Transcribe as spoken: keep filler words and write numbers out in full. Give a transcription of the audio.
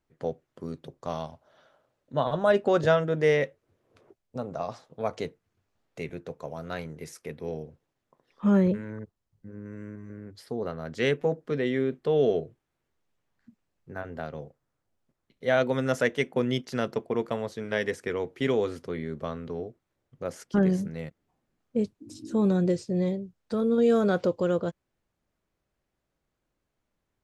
ポップとか、まああんまりこうジャンルでなんだ分けてるとかはないんですけど、はい。うん、うーんそうだな、J-ポップ で言うと、なんだろう。いや、ごめんなさい。結構ニッチなところかもしれないですけど、ピローズというバンドが好きはい。ですね。え、そうなんですね。どのようなところが